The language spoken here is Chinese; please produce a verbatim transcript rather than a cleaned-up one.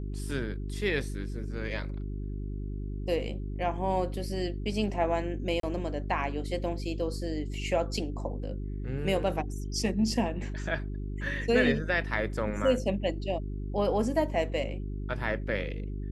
是，确实是这样啊。对，然后就是毕竟台湾没有那么的大，有些东西都是需要进口的，嗯、没有办法生产。所以那你是在台中吗？所以成本就我我是在台北啊，台北。